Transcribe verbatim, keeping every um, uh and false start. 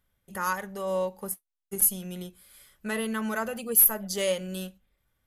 ritardo, cose simili. Ma ero innamorata di questa Jenny.